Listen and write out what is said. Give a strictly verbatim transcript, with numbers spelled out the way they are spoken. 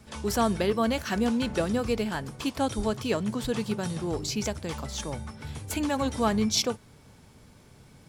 우선 멜번의 감염 및 면역에 대한 피터 도허티 연구소를 기반으로 시작될 것으로 생명을 구하는 치료